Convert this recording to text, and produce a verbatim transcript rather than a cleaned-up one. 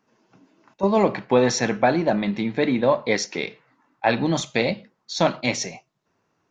Todo lo que puede ser válidamente inferido es que "algunos P son S".